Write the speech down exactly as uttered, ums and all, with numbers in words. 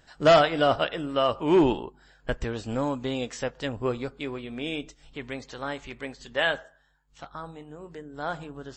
La ilaha illahu. That there is no being except Him. Huwa yuhyi wa yumeet. He brings to life, He brings to death. فَآمِنُوا بِاللَّهِ. What does